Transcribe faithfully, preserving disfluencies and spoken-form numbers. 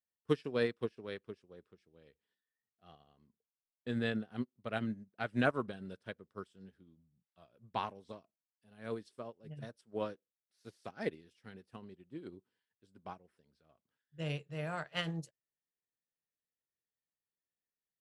push away, push away, push away, push away. Um, and then I'm, but I'm, I've never been the type of person who uh, bottles up. And I always felt like yeah. that's what society is trying to tell me to do, is to bottle things up. They, they are. And